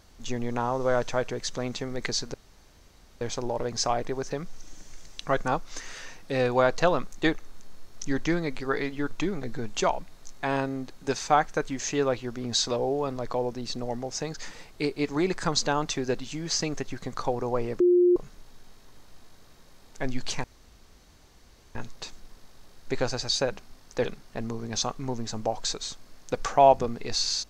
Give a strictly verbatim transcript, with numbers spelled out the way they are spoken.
Junior now, the way I try to explain to him, because there's a lot of anxiety with him right now, uh, where I tell him, dude, you're doing a great, you're doing a good job, and the fact that you feel like you're being slow and like all of these normal things, it, it really comes down to that you think that you can code away every problem, and you can't, because as I said, they're and moving some moving some boxes. The problem is